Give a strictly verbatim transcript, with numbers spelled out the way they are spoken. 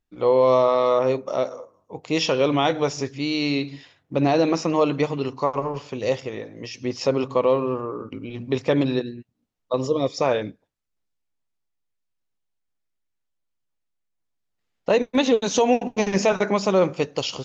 اللي هو هيبقى اوكي شغال معاك، بس في بني ادم مثلا هو اللي بياخد القرار في الاخر، يعني مش بيتساب القرار بالكامل للانظمه نفسها يعني. طيب ماشي، بس هو ممكن يساعدك مثلا في التشخيص